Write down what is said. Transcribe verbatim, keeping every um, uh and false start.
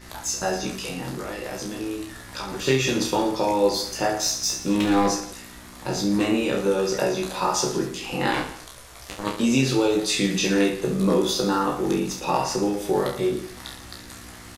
as, as you can, right? As many conversations, phone calls, texts, emails, as many of those as you possibly can. The easiest way to generate the most amount of leads possible for a